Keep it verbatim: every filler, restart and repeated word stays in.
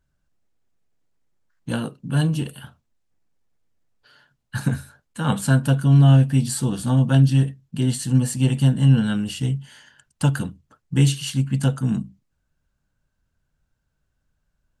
Ya bence tamam, sen takımın A V P'cisi olursun ama bence geliştirilmesi gereken en önemli şey takım. Beş kişilik bir takım.